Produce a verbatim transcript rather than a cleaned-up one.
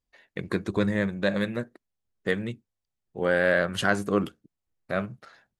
يمكن تكون هي متضايقة منك، فاهمني، ومش عايزة تقولك، فاهم.